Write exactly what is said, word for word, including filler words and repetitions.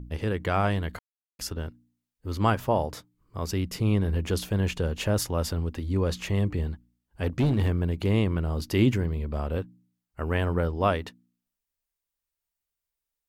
I hit a guy in a car accident. It was my fault. I was eighteen and had just finished a chess lesson with the U S champion. I had beaten him in a game and I was daydreaming about it. I ran a red light.